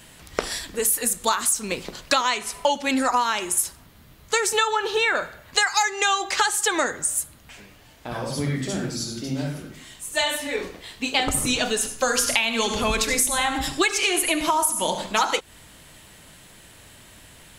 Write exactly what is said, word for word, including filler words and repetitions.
This is blasphemy. Guys, open your eyes. There's no one here. There are no customers. Alice, wait your turn. This is a team effort. Says who? The M C of this first annual poetry slam, which is impossible. Not that